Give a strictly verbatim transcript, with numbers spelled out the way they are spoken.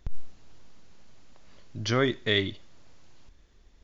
joy а